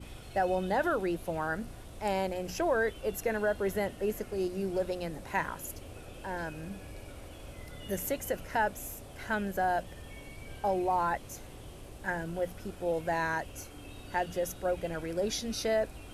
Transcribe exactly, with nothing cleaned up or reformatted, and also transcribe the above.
that will never reform. And in short, it's going to represent basically you living in the past. Um, the Six of Cups comes up a lot um, with people that have just broken a relationship.